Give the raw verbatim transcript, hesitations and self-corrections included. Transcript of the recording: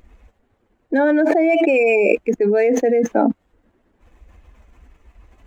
No, no sabía que, que se podía hacer eso.